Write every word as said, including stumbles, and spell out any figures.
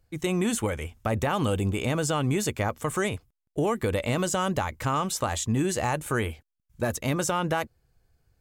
Everything newsworthy by downloading the Amazon Music app for free or go to amazon.com slash news ad free. That's Amazon dot com.